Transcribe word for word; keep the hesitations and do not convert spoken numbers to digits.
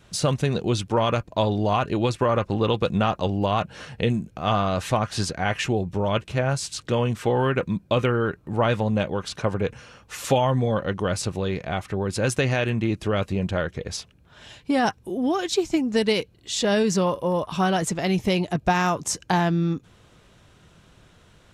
something that was brought up a lot. It was brought up a little, but not a lot in uh, Fox's actual broadcasts going forward. Other rival networks covered it far more aggressively afterwards, as they had indeed throughout the entire case. Yeah. What do you think that it shows or, or highlights, if anything, about... Um